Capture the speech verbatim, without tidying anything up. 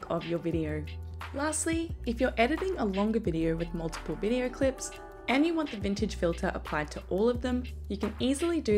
of your video. Lastly, if you're editing a longer video with multiple video clips and you want the vintage filter applied to all of them, you can easily do